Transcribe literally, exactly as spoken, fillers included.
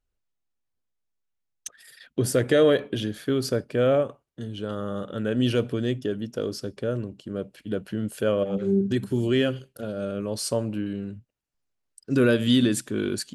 Osaka, ouais, j'ai fait Osaka. J'ai un, un ami japonais qui habite à Osaka, donc il m'a, pu- il a pu me faire euh, découvrir euh, l'ensemble du, de la ville et ce que, ce